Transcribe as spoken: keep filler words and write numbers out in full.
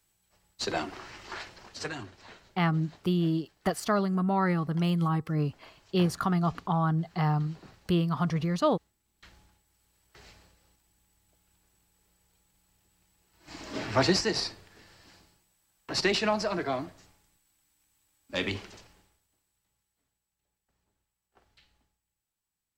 Sit down. Sit down. Um, the that Stirling Memorial, the main library, is coming up on um, being one hundred years old. What is this? A station on the underground? Maybe.